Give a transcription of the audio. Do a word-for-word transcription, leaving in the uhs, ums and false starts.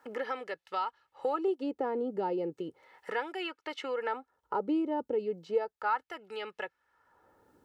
गृहं गत्वा होलीगीतानि गायन्ति। रङ्गयुक्तचूर्णम् अबीर प्रयुज्य कार्तज्ञं प्र